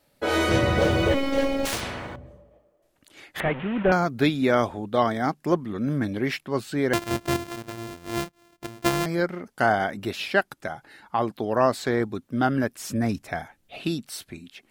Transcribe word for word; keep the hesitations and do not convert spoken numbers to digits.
خجودة ضية هضايا طلب من رشد وزير قا جشقتا على طراسة بتمملة سنيتا هيت سبيتش